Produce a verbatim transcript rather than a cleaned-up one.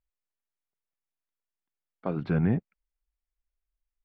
Pel gener,